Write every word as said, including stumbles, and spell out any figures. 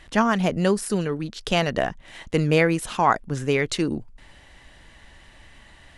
John had no sooner reached Canada than Mary's heart was there too.